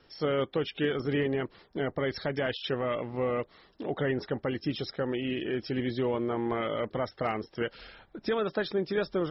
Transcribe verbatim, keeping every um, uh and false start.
С точки зрения происходящего в украинском политическом и телевизионном пространстве. Тема достаточно интересная уже